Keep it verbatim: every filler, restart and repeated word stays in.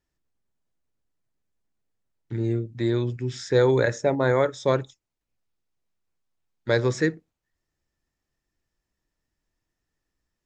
Meu Deus do céu, essa é a maior sorte. Mas você,